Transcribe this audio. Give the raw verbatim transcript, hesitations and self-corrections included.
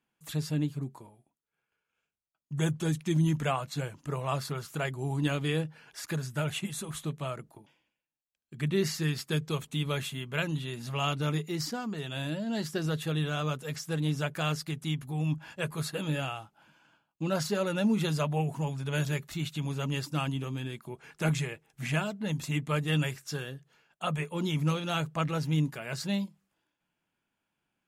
třesených rukou. Detektivní práce, prohlásil Strike hůňavě skrz další soustopárku. Kdysi jste to v té vaší branži zvládali i sami, ne? Než jste začali dávat externí zakázky týpkům, jako jsem já. U nás si ale nemůže zabouchnout dveře k příštímu zaměstnání Dominiku, takže v žádném případě nechce, aby o ní v novinách padla zmínka, jasný?